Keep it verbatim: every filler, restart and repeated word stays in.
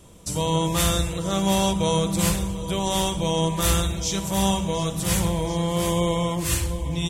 با من هوا با تو، دعا با من شفا با تو.